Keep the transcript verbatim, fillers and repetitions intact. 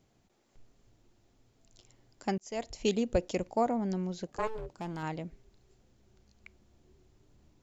концерт филиппа киркорова на музыкальном канале